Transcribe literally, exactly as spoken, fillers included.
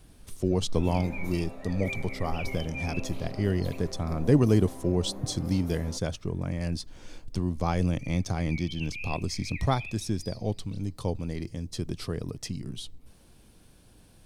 forced, along with the multiple tribes that inhabited that area at that time. They were later forced to leave their ancestral lands through violent anti-indigenous policies and practices that ultimately culminated into the Trail of Tears.